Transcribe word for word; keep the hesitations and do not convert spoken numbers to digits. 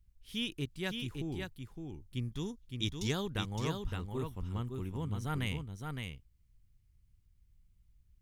সি এতিয়া কিশোৰ, কিন্তু এতিয়াও ডাঙৰক ডাঙৰক সন্মান কৰিব নাজানে নাজানে